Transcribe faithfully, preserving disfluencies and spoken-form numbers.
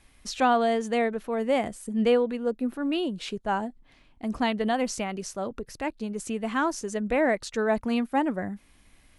Estralla is there before this, and they will be looking for me, she thought, and climbed another sandy slope, expecting to see the houses and barracks directly in front of her.